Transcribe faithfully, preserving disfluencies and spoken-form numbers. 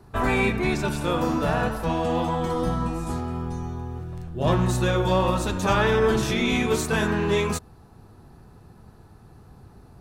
Every piece of stone that falls. Once there was a time when she was standing